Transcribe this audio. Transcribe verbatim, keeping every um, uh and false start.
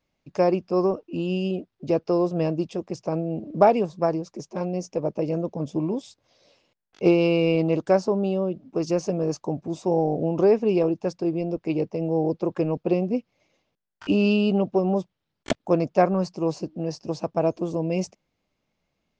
y todo, y ya todos me han dicho que están, varios, varios que están este, batallando con su luz. Eh, en el caso mío, pues ya se me descompuso un refri y ahorita estoy viendo que ya tengo otro que no prende y no podemos conectar nuestros, nuestros aparatos domésticos.